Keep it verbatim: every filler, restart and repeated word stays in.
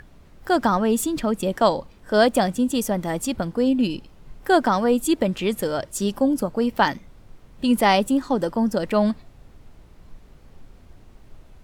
各岗位薪酬结构和奖金计算的基本规律、各岗位基本职责及工作规范，并在今后的工作中